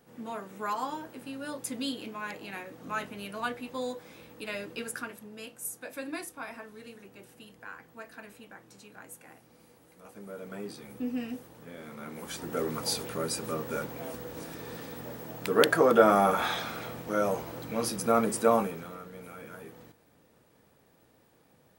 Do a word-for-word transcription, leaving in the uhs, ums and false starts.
more raw, if you will, to me, in my, you know, my opinion. A lot of people, you know, it was kind of mixed, but for the most part, I had really, really good feedback. What kind of feedback did you guys get? Nothing but amazing. Mm-hmm. Yeah, and I'm actually very much surprised about that. The record, uh, well, once it's done, it's done, you know. I mean, I, I